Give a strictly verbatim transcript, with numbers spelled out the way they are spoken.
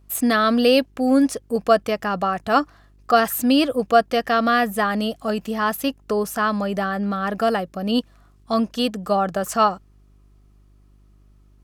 Yes नामले पुन्च उपत्यकाबाट काश्मीर उपत्यकामा जाने ऐतिहासिक तोसा मैदान मार्गलाई पनि अङ्कित गर्दछ।